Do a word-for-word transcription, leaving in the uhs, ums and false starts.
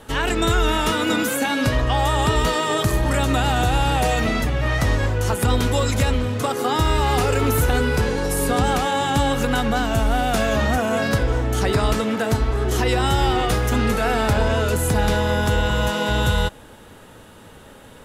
Armanım sen ah uraman, hazan bolgan baharım sen sağnaman, hayolimda hayat